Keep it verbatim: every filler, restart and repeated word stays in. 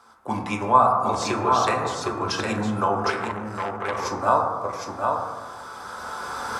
continuar el seu ascens aconseguint un nou rècord personal, personal,